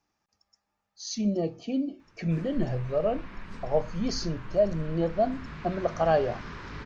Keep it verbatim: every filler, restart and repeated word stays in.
Sin akkin kemmlen heddren ɣef yisental-nniḍen am leqraya.